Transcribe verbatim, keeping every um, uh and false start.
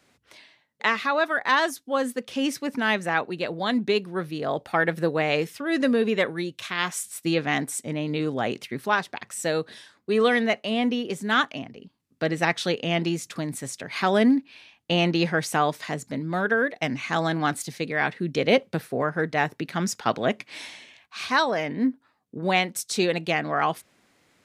Uh, however, as was the case with Knives Out, we get one big reveal part of the way through the movie that recasts the events in a new light through flashbacks. So we learn that Andy is not Andy, but is actually Andy's twin sister, Helen. Andy herself has been murdered, and Helen wants to figure out who did it before her death becomes public. Helen went to, and again, we're all